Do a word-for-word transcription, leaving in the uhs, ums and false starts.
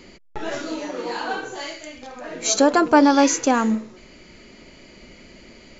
что там по новостям